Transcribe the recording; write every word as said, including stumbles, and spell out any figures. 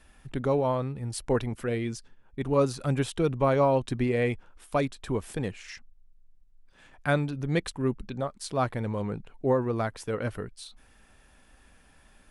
To go on, in sporting phrase, it was understood by all to be a fight to a finish. And the mixed group did not slacken a moment or relax their efforts.